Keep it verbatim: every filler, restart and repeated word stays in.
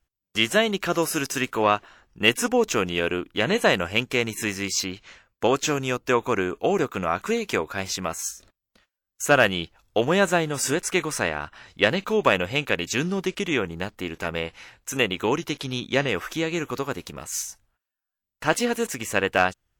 自在に稼働する吊り子は、熱膨張による屋根材の変形に追随し、膨張によって起こる応力の悪影響を回避します。さらに、母屋材の据え付け誤差や屋根勾配の変化に順応できるようになっているため、常に合理的に屋根を吹き上げることができます。立ち派継ぎされた